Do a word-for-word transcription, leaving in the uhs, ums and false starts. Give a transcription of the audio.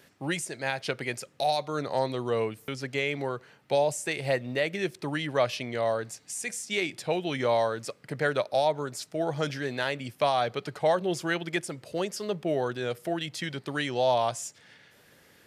recent matchup against Auburn on the road. It was a game where Ball State had negative three rushing yards, sixty-eight total yards compared to Auburn's four hundred ninety-five, but the Cardinals were able to get some points on the board in a forty-two to three loss.